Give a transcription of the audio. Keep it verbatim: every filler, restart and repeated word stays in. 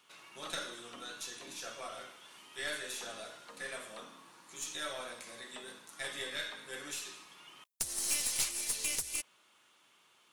Motel huzurunda çekiliş yaparak beyaz eşyalar, telefon, küçük ev aletleri gibi hediyeler vermiştik.